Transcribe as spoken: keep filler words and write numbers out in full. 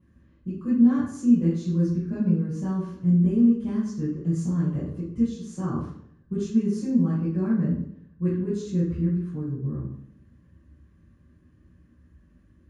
He could not see that she was becoming herself, and daily casted aside that fictitious self which we assume like a garment with which to appear before the world.